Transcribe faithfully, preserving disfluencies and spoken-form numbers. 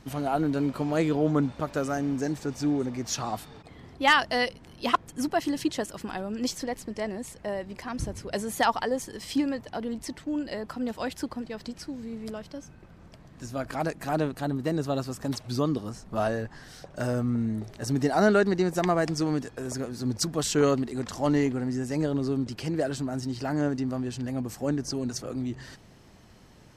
fangen an und dann kommt Maike rum und packt da seinen Senf dazu und dann geht's scharf. Ja, äh, ihr habt super viele Features auf dem Album, nicht zuletzt mit Dennis. Äh, wie kam es dazu? Also es ist ja auch alles viel mit Audiolied zu tun. Äh, kommen die auf euch zu, kommt ihr auf die zu? Wie, wie läuft das? Das war gerade gerade gerade mit Dennis war das was ganz Besonderes, weil ähm, also mit den anderen Leuten, mit denen wir zusammenarbeiten, so mit so mit Supershirt, mit Egotronic oder mit dieser Sängerin und so, die kennen wir alle schon wahnsinnig lange, mit denen waren wir schon länger befreundet so und das war irgendwie